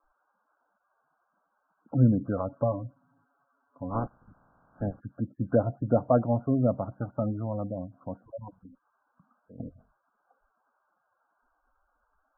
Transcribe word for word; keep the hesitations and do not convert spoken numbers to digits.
Oui, mais tu rates pas, hein. Quand Ah, ouais. tu, tu, tu perds, tu perds pas grand chose à partir cinq jours là-bas, hein. Franchement. c'est-